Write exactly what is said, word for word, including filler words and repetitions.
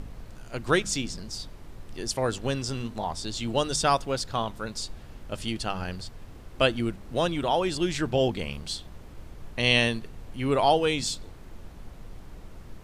uh, great seasons as far as wins and losses. You won the Southwest Conference a few times, but you would one you'd always lose your bowl games, and you would always